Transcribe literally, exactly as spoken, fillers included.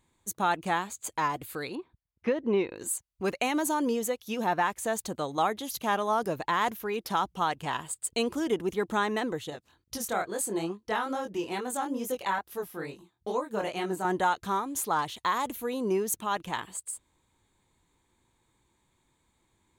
Podcasts ad-free? Good news. With Amazon Music, you have access to the largest catalog of ad-free top podcasts included with your Prime membership. To start listening, download the Amazon Music app for free or go to amazon.com slash ad-free news podcasts.